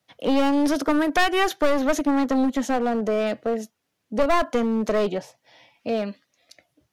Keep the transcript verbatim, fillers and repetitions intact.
Y en sus comentarios, pues básicamente muchos hablan de pues debate entre ellos. Eh,